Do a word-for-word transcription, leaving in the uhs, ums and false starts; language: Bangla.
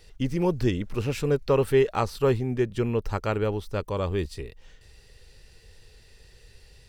ইতিমধ্যেই প্রশাসনের তরফে আশ্রয়হীনদের জন্য থাকার ব্যবস্থা করা হয়েছে।